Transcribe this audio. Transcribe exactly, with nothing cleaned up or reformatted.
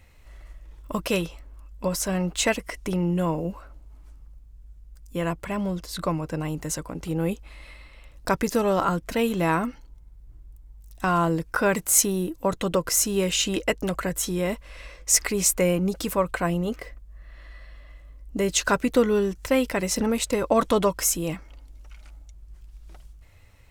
Ok, o să încerc din nou. Era prea mult zgomot înainte să continui. Capitolul al treilea al cărții Ortodoxie și etnocrație, scris de Nikifor Crainic. Deci, capitolul trei, care se numește Ortodoxie.